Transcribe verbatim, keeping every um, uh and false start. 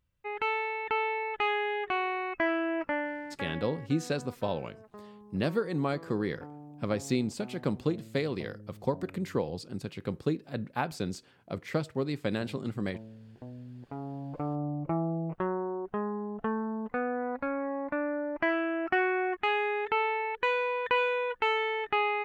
Scandal, he says the following: "Never in my career have I seen such a complete failure of corporate controls and such a complete ad- absence of trustworthy financial information."